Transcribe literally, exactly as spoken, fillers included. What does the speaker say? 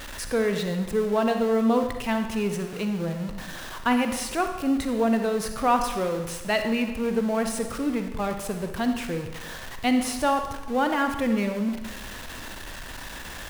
excursion through one of the remote counties of England, I had struck into one of those crossroads that lead through the more secluded parts of the country, and stopped one afternoon